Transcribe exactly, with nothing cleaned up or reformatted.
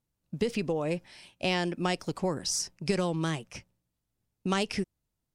Biffy Boy, and Mike LaCourse. Good old Mike. Mike, who